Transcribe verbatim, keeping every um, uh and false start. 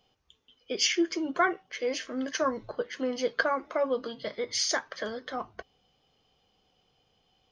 It's shooting branches from the trunk, which means it can't probably get its sap to the top.